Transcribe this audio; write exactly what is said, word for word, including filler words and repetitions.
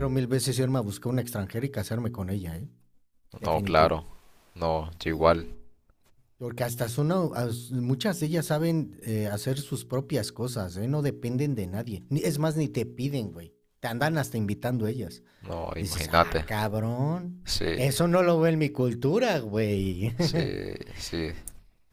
Pero mil veces irme a buscar una extranjera y casarme con ella, ¿eh? No, Definitivo. Claro. No, yo igual. Porque hasta son, muchas de ellas saben eh, hacer sus propias cosas, ¿eh? No dependen de nadie. Ni, es más, ni te piden, güey. Te andan hasta invitando ellas. No, dices, imagínate. Ah, cabrón. Sí. Eso no lo veo en mi cultura, güey. Sí, sí.